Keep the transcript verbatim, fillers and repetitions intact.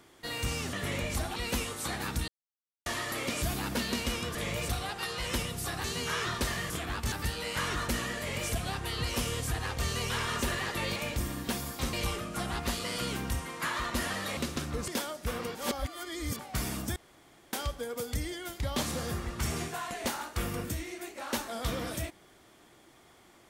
They believe in God. Anybody out there believe in God? Uh,